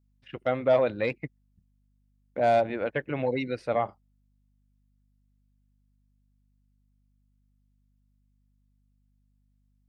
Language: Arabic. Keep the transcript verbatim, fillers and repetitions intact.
شوفان بقى ولا ايه؟ فبيبقى شكله مريب الصراحة.